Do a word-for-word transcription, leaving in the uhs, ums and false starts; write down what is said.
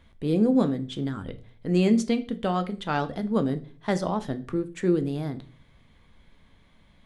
Being a woman, she nodded, and the instinct of dog and child and woman has often proved true in the end.